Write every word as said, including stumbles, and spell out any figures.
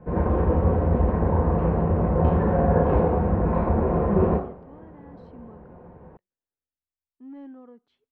Nenorocit